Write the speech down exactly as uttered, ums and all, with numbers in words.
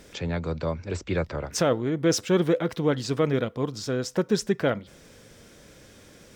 przyłączenia go do respiratora. Cały, bez przerwy aktualizowany raport ze statystykami.